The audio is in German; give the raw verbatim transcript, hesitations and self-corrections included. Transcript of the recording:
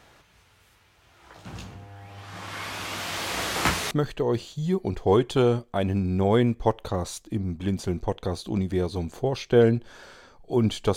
Ich möchte euch hier und heute einen neuen Podcast im Blinzeln Podcast Universum vorstellen. Und das